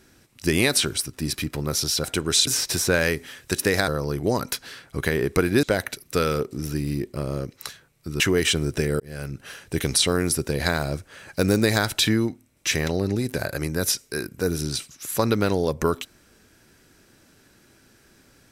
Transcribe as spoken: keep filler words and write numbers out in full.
the answers that these people necessarily have to receive to say that they really want. Okay, but it is back the the uh, the situation that they are in, the concerns that they have, and then they have to channel and lead that. I mean, that's that is as fundamental a Burke.